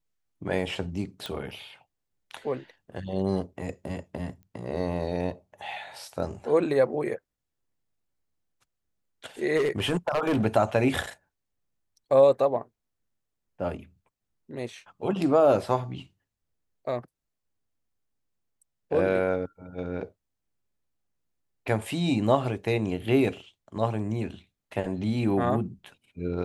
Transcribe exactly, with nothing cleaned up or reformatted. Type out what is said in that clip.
ماشي، اديك سؤال. قول لي. آه، آه، آه، آه، آه، استنى. قول لي يا ابويا. ايه؟ مش انت راجل بتاع تاريخ؟ اه طبعا. طيب، ماشي. قول لي بقى يا صاحبي. اه قول لي. آه، آه، كان في نهر تاني غير نهر النيل كان ليه اه وجود